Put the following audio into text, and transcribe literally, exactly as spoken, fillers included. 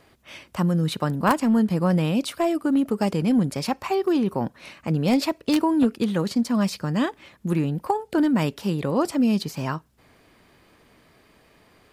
단문 오십 원과 장문 백 원에 추가 요금이 부과되는 문자 샵 팔구일공 아니면 샵 일공육일로 신청하시거나 무료인 콩 또는 마이케이로 참여해 주세요.